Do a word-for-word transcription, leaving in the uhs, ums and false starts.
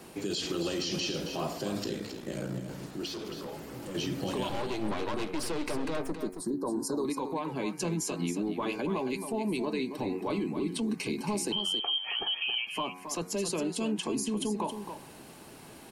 this relationship authentic and reciprocal, as you point out. 我認為我哋必須更加積極主動，使到呢個關係真實而互惠。喺貿易方面，我哋同委員會中的其他成法實際上將取消中國